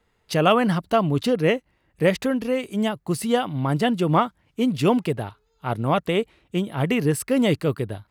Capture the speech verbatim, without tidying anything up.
ᱪᱟᱞᱟᱣᱮᱱ ᱦᱟᱯᱛᱟ ᱢᱩᱪᱟᱹᱫ ᱨᱮ ᱨᱮᱥᱴᱩᱨᱮᱱᱴ ᱨᱮ ᱤᱧᱟᱹᱜ ᱠᱩᱥᱤᱭᱟᱜ ᱢᱟᱸᱡᱟᱱ ᱡᱚᱢᱟᱜ ᱤᱧ ᱡᱚᱢ ᱠᱮᱫᱟ ᱟᱨ ᱱᱚᱶᱟᱛᱮ ᱤᱧ ᱟᱹᱰᱤ ᱨᱟᱹᱥᱠᱟᱹᱧ ᱟᱹᱭᱠᱟᱹᱣ ᱠᱮᱫᱟ ᱾